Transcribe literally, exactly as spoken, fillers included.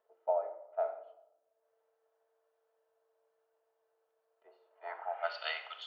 for five pounds. This vehicle has a good